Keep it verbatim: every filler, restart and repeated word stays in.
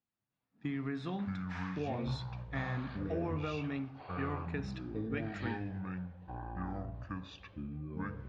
The result was an overwhelming Yorkist victory.